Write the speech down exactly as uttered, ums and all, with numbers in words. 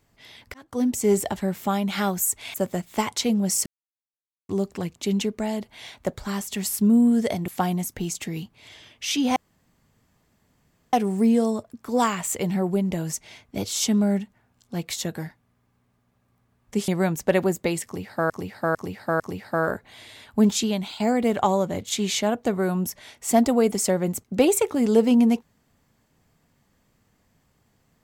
got glimpses of her fine house, so that the thatching was so looked like gingerbread, the plaster smooth and finest pastry. She had, had real glass in her windows that shimmered like sugar. The rooms, but it was basically her, her, her, her. When she inherited all of it, she shut up the rooms, sent away the servants, basically living in the